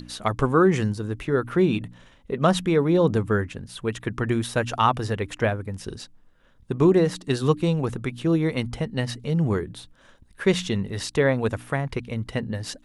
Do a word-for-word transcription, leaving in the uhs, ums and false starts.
are perversions of the pure creed, it must be a real divergence which could produce such opposite extravagances. The Buddhist is looking with a peculiar intentness inwards. The Christian is staring with a frantic intentness